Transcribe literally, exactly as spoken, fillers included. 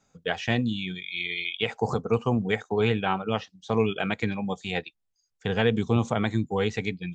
عشان ي- ي- يحكوا خبرتهم ويحكوا ايه اللي عملوه عشان يوصلوا للاماكن اللي هم فيها دي. في الغالب بيكونوا في اماكن كويسه جدا.